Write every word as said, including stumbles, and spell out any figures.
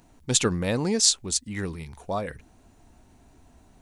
Mister Manlius was eagerly inquired.